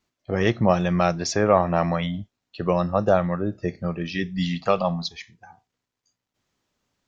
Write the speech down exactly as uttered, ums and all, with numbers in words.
و یک معلم مدرسه راهنمایی که به آنها در مورد تکنولوژی دیجیتال آموزش می‌دهد.